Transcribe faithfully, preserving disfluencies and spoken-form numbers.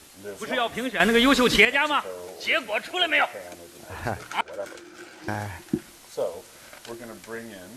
不是要评选那个优秀企业家吗？结果出来没有？哎。